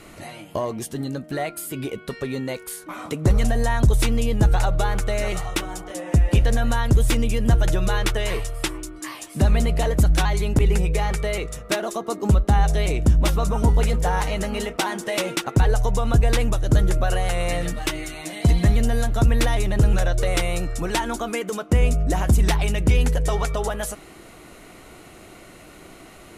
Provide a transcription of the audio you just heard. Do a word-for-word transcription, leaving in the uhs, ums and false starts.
Oh, gusto nyo ng flex? Sige, ito pa yung next. Tignan nyo na lang kung sino yung naka-abante. Kita naman kung sino yung naka-diamante. Dami nagkalat sa kalyeng piling higante. Pero kapag umatake, mas mabango pa yung tae ng elepante. Akala ko ba magaling, bakit nandiyan pa rin? Tignan nyo na lang kami, layo na nang narating. Mula nung kami dumating, lahat sila ay naging katawa-tawa na sa